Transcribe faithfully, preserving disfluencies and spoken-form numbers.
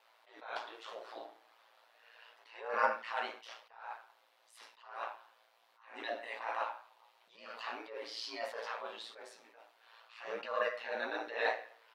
일반도 조후. 태어난 달이 춥다, 습하다, 아니면 냉하다. 이 관계를 시에서 잡아줄 수가 있습니다. 한겨울에 태어났는데